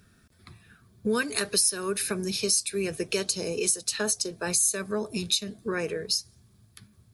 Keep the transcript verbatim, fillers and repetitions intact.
One episode from the history of the Getae is attested by several ancient writers.